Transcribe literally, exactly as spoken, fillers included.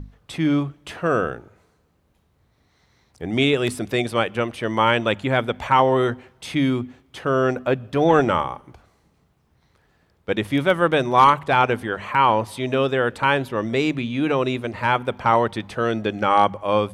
to turn. Immediately, some things might jump to your mind, like you have the power to turn a doorknob. But if you've ever been locked out of your house, you know there are times where maybe you don't even have the power to turn the knob of